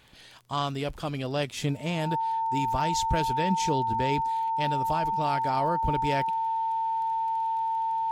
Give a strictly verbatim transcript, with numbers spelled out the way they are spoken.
on the upcoming election and the vice presidential debate. And in the five o'clock hour, Quinnipiac